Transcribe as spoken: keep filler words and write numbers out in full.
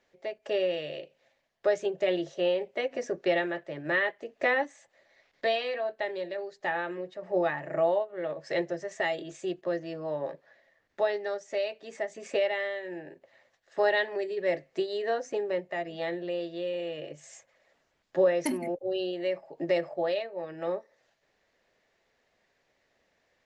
gente que, pues, inteligente, que supiera matemáticas, pero también le gustaba mucho jugar Roblox. Entonces ahí sí, pues digo, pues no sé, quizás hicieran, fueran muy divertidos, inventarían leyes, pues muy de, ju- de juego, ¿no?